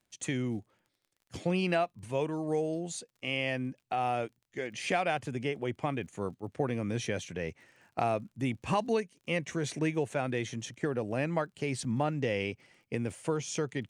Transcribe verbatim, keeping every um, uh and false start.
to clean up voter rolls. And uh, shout out to the Gateway Pundit for reporting on this yesterday. Uh, the Public Interest Legal Foundation secured a landmark case Monday in the First Circuit